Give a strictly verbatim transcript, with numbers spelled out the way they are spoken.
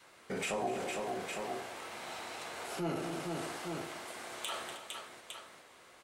In trouble, in trouble, in trouble. Hmm, hmm, hmm.